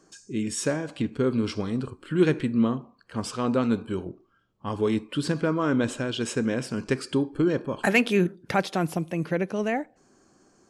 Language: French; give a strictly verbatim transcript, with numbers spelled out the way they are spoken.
et ils savent qu'ils peuvent nous joindre plus rapidement qu'en se rendant à notre bureau. Envoyez tout simplement un message S M S, un texto, peu importe. I think you touched on something critical there.